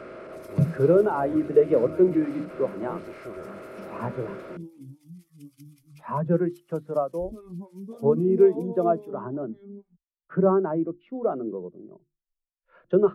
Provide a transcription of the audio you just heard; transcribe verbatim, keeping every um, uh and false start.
그런 아이들에게 어떤 교육이 필요하냐? 좌절. 좌절을 시켜서라도 권위를 인정할 줄 아는 그러한 아이로 키우라는 거거든요. 저는